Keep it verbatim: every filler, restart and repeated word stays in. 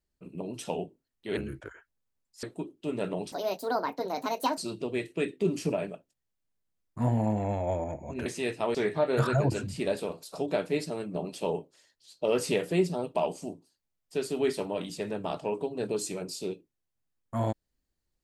浓稠，因为炖的浓稠，因为猪肉嘛炖的它的胶质都被被炖出来嘛。哦，那些它会对它的这个整体来说口感非常的浓稠，而且非常的饱腹，这是为什么以前的码头工人都喜欢吃。哦。